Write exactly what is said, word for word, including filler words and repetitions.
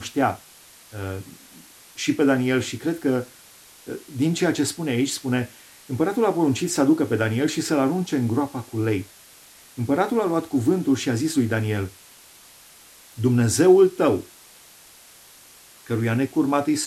știa uh, și pe Daniel și cred că uh, din ceea ce spune aici, spune: împăratul a poruncit să aducă pe Daniel și să-l arunce în groapa cu lei. Împăratul a luat cuvântul și a zis lui Daniel: Dumnezeul tău, căruia necurmat îi